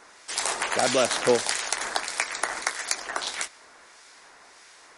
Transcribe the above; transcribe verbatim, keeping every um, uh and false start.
God bless, Cole.